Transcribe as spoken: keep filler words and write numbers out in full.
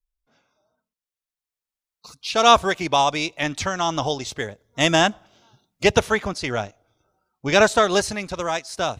Shut off Ricky Bobby and turn on the Holy Spirit. Amen? Get the frequency right. We got to start listening to the right stuff.